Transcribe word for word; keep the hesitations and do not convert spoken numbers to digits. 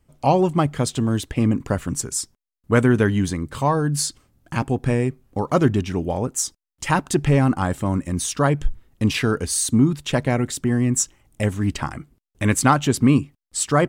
all of my customers' payment preferences. Whether they're using cards, Apple Pay, or other digital wallets, Tap to Pay on iPhone and Stripe ensure a smooth checkout experience every time. And it's not just me. Stripe